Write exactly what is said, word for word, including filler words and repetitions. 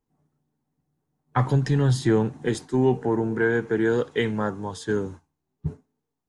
A continuación, estuvo por un breve período en Mlle.